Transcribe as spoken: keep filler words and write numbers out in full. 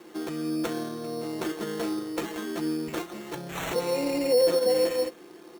Feeling